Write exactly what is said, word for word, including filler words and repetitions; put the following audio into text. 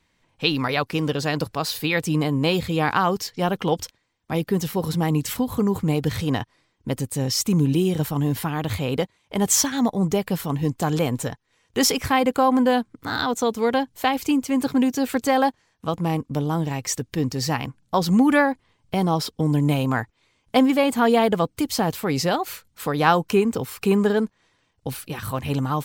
Hé, hey, maar jouw kinderen zijn toch pas veertien en negen jaar oud? Ja, dat klopt. Maar je kunt er volgens mij niet vroeg genoeg mee beginnen. Met het uh, stimuleren van hun vaardigheden en het samen ontdekken van hun talenten. Dus ik ga je de komende, nou wat zal het worden, vijftien, twintig minuten vertellen wat mijn belangrijkste punten zijn. Als moeder en als ondernemer. En wie weet haal jij er wat tips uit voor jezelf, voor jouw kind of kinderen. Of ja, gewoon helemaal